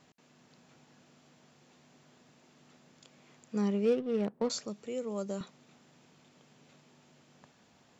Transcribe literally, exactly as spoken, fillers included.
Норвегия, Осло, природа.